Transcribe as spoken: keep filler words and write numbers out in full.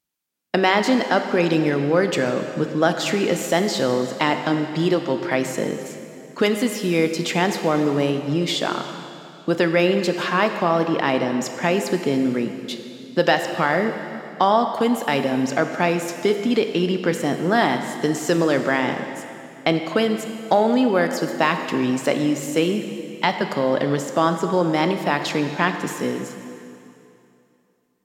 Imagine upgrading your wardrobe with luxury essentials at unbeatable prices. Quince is here to transform the way you shop, with a range of high-quality items priced within reach. The best part? All Quince items are priced fifty to eighty percent less than similar brands. And Quince only works with factories that use safe, ethical, and responsible manufacturing practices